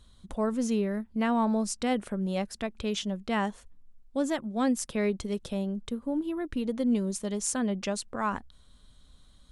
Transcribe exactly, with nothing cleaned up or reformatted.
Poor vizier, now almost dead from the expectation of death, was at once carried to the king, to whom he repeated the news that his son had just brought.